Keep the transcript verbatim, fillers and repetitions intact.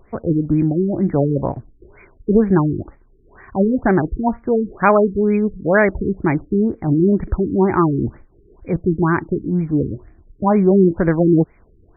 it would be more enjoyable. It is not. I work on my posture, how I breathe, where I place my feet, and when to pump my arms. It does not get easier. Are you in for the run?